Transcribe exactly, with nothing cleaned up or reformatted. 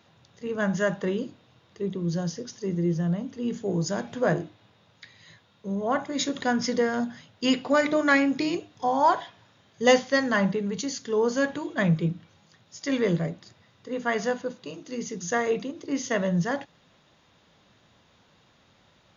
three ones are three, three twos are six, three threes are nine, three fours are twelve. What we should consider? Equal to nineteen or less than nineteen, which is closer to nineteen. Still we'll write three fives are fifteen, three sixes are eighteen, three sevens are